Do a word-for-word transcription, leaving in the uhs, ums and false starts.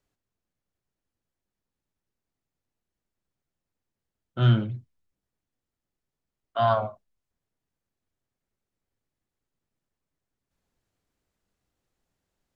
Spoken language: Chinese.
嗯啊